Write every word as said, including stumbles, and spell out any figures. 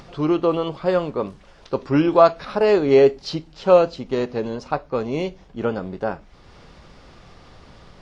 두루 도는 화형금, 또 불과 칼에 의해 지켜지게 되는 사건이 일어납니다.